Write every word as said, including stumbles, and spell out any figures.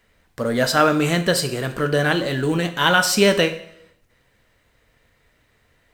Pero ya saben, mi gente, si quieren preordenar el lunes a las siete,